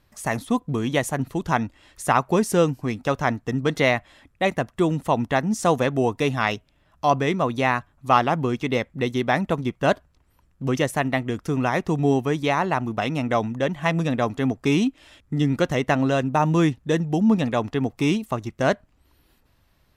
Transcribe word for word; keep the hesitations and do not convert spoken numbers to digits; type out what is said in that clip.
sản xuất bưởi da xanh Phú Thành, xã Quế Sơn, huyện Châu Thành, tỉnh Bến Tre đang tập trung phòng tránh sâu vẽ bùa gây hại, o bế màu da và lá bưởi cho đẹp để dễ bán trong dịp Tết. Bưởi da xanh đang được thương lái thu mua với giá là mười bảy nghìn đồng đến hai mươi nghìn đồng trên một ký, nhưng có thể tăng lên ba mươi đến bốn mươi nghìn đồng trên một ký vào dịp Tết.